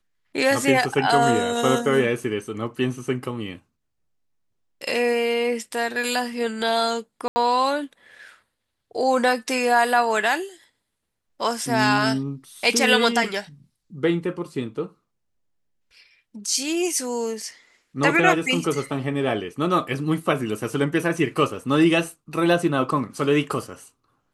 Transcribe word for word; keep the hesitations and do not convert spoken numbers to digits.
Y yo No decía, pienses en comida, solo te voy a "Ah, decir eso, no pienses en comida. eh, está relacionado con una actividad laboral, o sea, Mm, échalo a sí, montaña. veinte por ciento. Jesús, No dame te una vayas con pista. cosas tan generales. No, no, es muy fácil, o sea, solo empieza a decir cosas. No digas relacionado con, solo di cosas.